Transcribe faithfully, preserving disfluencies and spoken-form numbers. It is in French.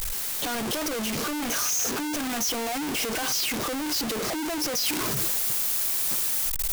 Dans le cadre du commerce international, il fait partie du commerce de compensation.